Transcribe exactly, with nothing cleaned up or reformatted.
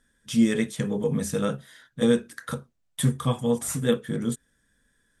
Ciğere, kebaba mesela. Evet, ka- Türk kahvaltısı da yapıyoruz.